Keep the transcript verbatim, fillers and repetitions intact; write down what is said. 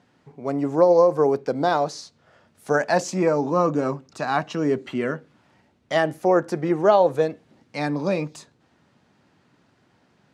when you roll over with the mouse for S E O logo to actually appear and for it to be relevant and linked